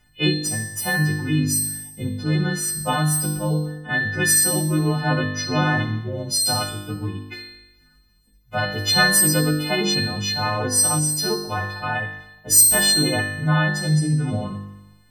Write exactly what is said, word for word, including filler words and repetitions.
eight and ten degrees. In Plymouth, Barnstaple and Bristol we will have a dry and warm start of the week, but the chances of occasional showers are still quite high, especially at night and in the morning.